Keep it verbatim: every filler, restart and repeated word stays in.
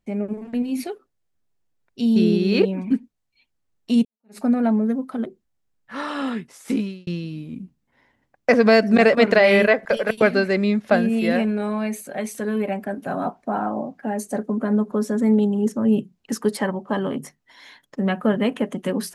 en un inicio Sí. y, y es cuando hablamos de Vocaloid. ¡Ay, sí! Eso me, Entonces me me, re- me trae acordé de recu- recuerdos ti de mi y dije, infancia. no, es- a esto le hubiera encantado a Pau, acá estar comprando cosas en Miniso y escuchar Vocaloid. Entonces me acordé que a ti te gusta.